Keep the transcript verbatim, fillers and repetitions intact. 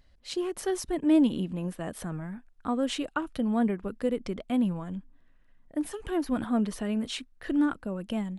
She had so spent many evenings that summer, although she often wondered what good it did anyone, and sometimes went home deciding that she could not go again.